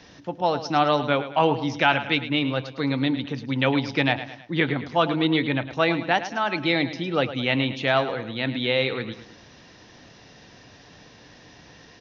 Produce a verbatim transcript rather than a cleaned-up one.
Football, it's not all about, oh, he's got a big name, let's bring him in because we know he's going to, you're going to plug him in, you're going to play him. That's not a guarantee like the N H L or the N B A or the